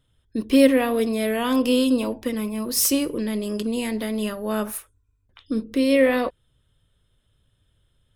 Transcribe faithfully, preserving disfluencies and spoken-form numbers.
Mpira wenye rangi nyeupe na nyeusi unaning'inia ndani ya wavu. Mpira